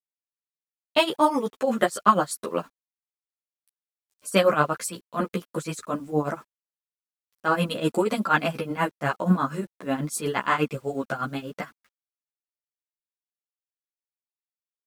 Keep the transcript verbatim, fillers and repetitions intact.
Ei ollut puhdas alastulo. Seuraavaksi on pikkusiskon vuoro. Taimi ei kuitenkaan ehdi näyttää omaa hyppyään, sillä äiti huutaa meitä.